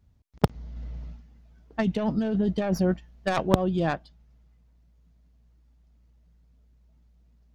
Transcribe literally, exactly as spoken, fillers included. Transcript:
I don't know the desert that well yet.